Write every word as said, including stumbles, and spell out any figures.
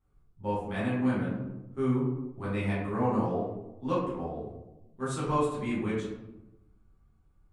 Both men and women, who, when they had grown old, looked old, were supposed to be witches.